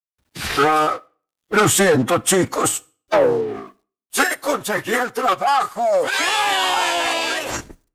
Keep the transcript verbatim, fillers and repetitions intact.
Ah, lo siento, chicos. ¡Sí conseguí el trabajo!